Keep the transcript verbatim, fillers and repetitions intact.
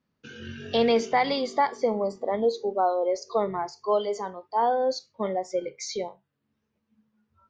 En esta lista se muestran los jugadores con más goles anotados con la selección.